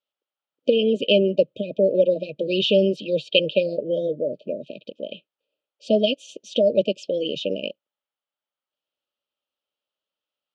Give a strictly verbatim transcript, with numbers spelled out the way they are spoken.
things in the proper order of operations, your skincare will work more effectively. So let's start with exfoliation night.